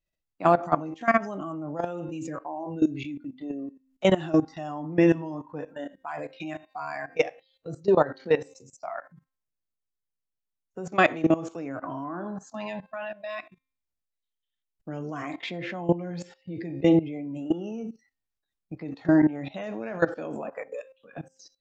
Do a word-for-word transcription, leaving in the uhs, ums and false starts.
Y'all are probably traveling on the road. These are all moves you could do in a hotel, minimal equipment, by the campfire. Yeah, let's do our twist to start. This might be mostly your arms swinging front and back. Relax your shoulders. You could bend your knees. You could turn your head, whatever feels like a good twist.